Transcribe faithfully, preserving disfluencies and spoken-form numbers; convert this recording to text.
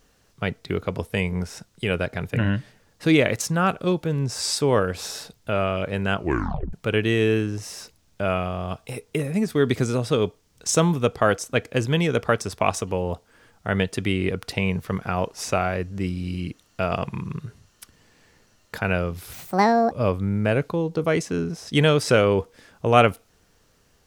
might do a couple things, you know, that kind of thing. Mm-hmm. So yeah, it's not open source uh, in that way, but it is, uh, it, it, I think it's weird because it's also some of the parts, like as many of the parts as possible are meant to be obtained from outside the um, kind of flow of medical devices, you know, so a lot of